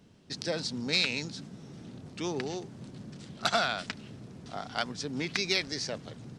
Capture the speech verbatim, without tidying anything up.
Distance means to, I would say, mitigate the suffering.